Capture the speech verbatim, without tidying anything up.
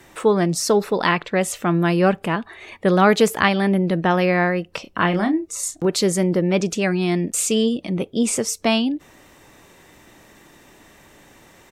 and soulful actress from Mallorca, the largest island in the Balearic Islands, which is in the Mediterranean Sea in the east of Spain.